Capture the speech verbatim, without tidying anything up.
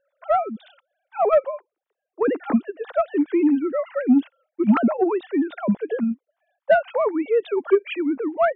Friends. However, when it comes to discussing feelings with our friends, we might not always feel as confident. That's why we're here to equip you with the right